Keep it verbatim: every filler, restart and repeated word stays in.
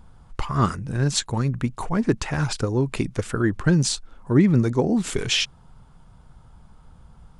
pond, and it's going to be quite a task to locate the fairy prince or even the goldfish.